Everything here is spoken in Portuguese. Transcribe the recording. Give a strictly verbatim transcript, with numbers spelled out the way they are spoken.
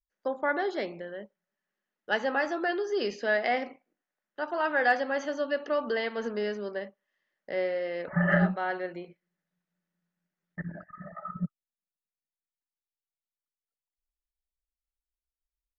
conforme a agenda, né? Mas é mais ou menos isso. É, é para falar a verdade, é mais resolver problemas mesmo, né? É, o trabalho ali.